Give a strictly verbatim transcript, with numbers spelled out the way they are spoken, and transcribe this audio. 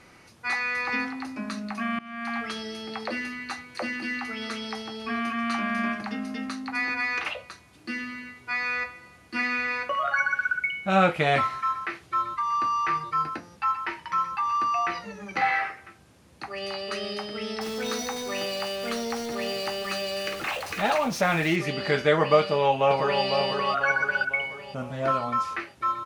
Okay. That one sounded easy because they were both a little lower, a little lower, a little lower, a little lower than the other ones.